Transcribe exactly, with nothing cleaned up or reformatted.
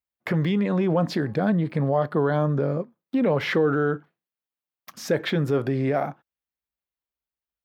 conveniently, once you're done, you can walk around the, you know, shorter sections of the uh,